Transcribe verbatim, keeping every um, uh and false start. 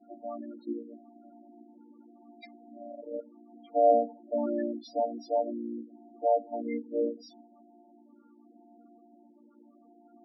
one zero. twelve point seven seven, twelve hundred hertz.